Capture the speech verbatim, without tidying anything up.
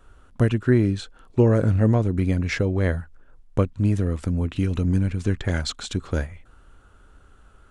By degrees, Laura and her mother began to show wear, but neither of them would yield a minute of their tasks to Clay.